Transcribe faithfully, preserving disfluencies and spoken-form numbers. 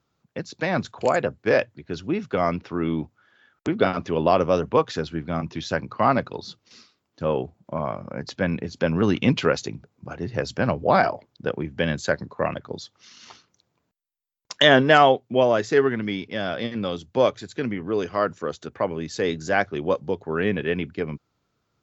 it spans quite a bit, because we've gone through we've gone through a lot of other books as we've gone through Second Chronicles. So uh, it's been it's been really interesting, but it has been a while that we've been in Second Chronicles. And now, while I say we're going to be uh, in those books, it's going to be really hard for us to probably say exactly what book we're in at any given.